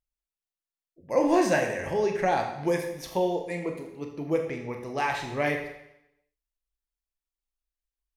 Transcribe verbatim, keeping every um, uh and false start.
Where was I there? Holy crap. With this whole thing with the, with the whipping, with the lashes, right?